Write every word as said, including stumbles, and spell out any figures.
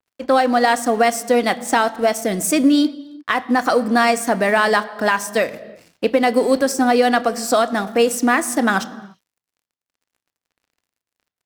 Ito ay mula sa Western at Southwestern Sydney at nakaugnay sa Berala Cluster. Ipinag-uutos na ngayon ang pagsusuot ng face mask sa mga